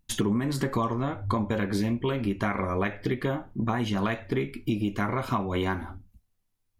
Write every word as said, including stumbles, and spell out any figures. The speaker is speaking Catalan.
Instruments de corda com per exemple guitarra elèctrica, baix elèctric i guitarra hawaiana.